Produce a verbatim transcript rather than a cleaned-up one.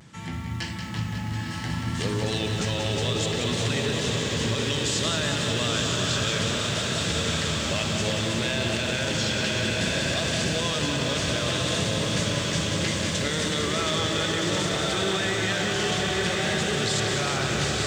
The roll call was completed, but no sign of life was heard. But one man had answered, not one but telephone. He turned around and he walked away and looked into the sky.